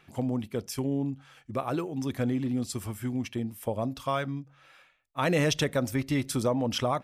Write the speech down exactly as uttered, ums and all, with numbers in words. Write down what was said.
Kommunikation über alle unsere Kanäle, die uns zur Verfügung stehen, vorantreiben. Eine Hashtag ganz wichtig, zusammen und Schlag.